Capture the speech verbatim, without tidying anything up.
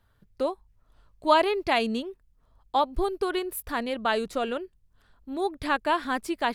তো, কোয়ারেন্টাইনিং, অভ্যন্তরীণ স্থানের বায়ুচলন, মুখ ঢাকা হাঁচি